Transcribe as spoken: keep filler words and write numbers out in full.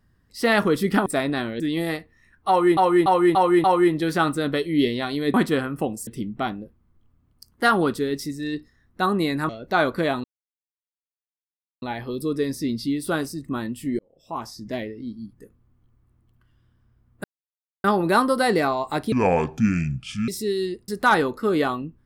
现在回去看宅男儿子，因为奥运奥运奥运奥运奥运就像真的被预言一样，因为会觉得很讽刺停办了。但我觉得其实当年他们、呃、大有克洋来合作这件事情，其实算是蛮具有划时代的意义的。然后我们刚刚都在聊阿基拉电影，其实是大有克洋